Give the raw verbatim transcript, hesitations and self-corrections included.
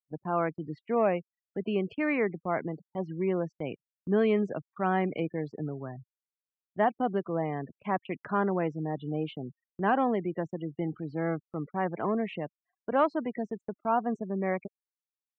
the power to destroy, but the Interior Department has real estate, millions of prime acres in the West. That public land captured Conaway's imagination, not only because it has been preserved from private ownership, but also because it's the province of American